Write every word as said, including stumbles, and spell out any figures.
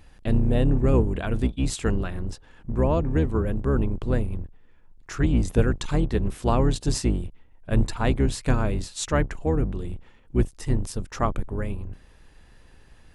And men rode out of the eastern lands, broad river and burning plain, trees that are Titan flowers to see, and tiger skies striped horribly with tints of tropic rain.